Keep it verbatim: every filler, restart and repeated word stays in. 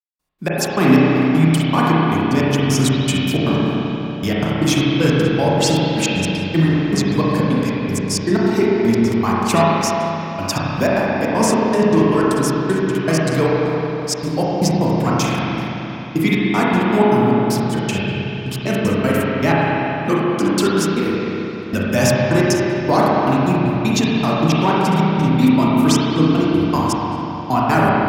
That's fine. Use pocket dimensions as form. The application list all subscriptions and removes your upcoming payments so you're not hitting these defined charts. On top of that, it also adds to alert when subscription prices go up, so you always know the project. If you decide to order a subscription, you cancel it right from the app. No further service needed. The best part is, Rocket Money even reaches out and tries to get you a refund for some of the money you lost. On average,